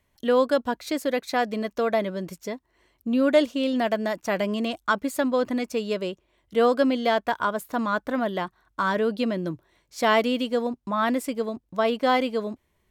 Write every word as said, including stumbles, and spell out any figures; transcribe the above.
ലോക ഭക്ഷ്യസുരക്ഷാ ദിനത്തോടനുബന്ധിച്ച് ന്യൂഡൽഹിയിൽ നടന്ന ചടങ്ങിനെ അഭിസംബോധന ചെയ്യവെ രോഗമില്ലാത്ത അവസ്ഥ മാത്രമല്ല ആരോഗ്യമെന്നും ശാരീരികവും മാനസികവും വൈകാരികവും